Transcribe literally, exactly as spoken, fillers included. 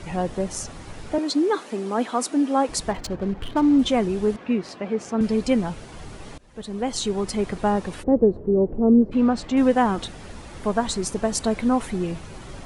heard this. There is nothing my husband likes better than plum jelly with goose for his Sunday dinner. But unless you will take a bag of feathers for your plums, he must do without, for that is the best I can offer you.